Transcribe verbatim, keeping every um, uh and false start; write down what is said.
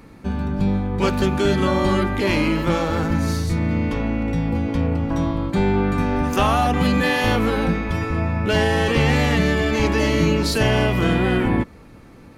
what the good Lord gave us. Thought we never let anything sever